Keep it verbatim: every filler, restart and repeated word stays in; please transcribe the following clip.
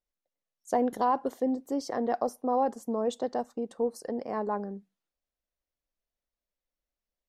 Sein Grab befindet sich an der Ostmauer des Neustädter Friedhofs in Erlangen.